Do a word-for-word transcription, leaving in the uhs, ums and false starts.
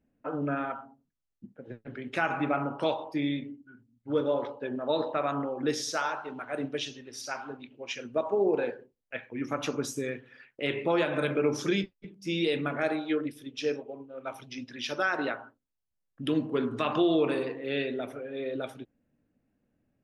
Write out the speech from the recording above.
una, per esempio i cardi vanno cotti due volte, una volta vanno lessati e magari invece di lessarli li cuoci al vapore. Ecco, io faccio queste, e poi andrebbero fritti e magari io li friggevo con la friggitrice ad aria. Dunque il vapore e la, e la